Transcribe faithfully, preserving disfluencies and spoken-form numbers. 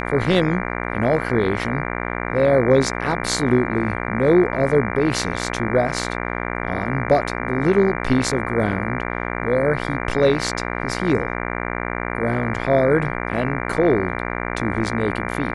For him, in all creation, there was absolutely no other basis to rest on but the little piece of ground where he placed his heel, ground hard and cold to his naked feet.